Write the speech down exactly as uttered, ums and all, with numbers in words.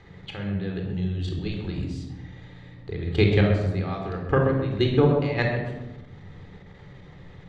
alternative news weeklies. David Cay Jones is the author of Perfectly Legal and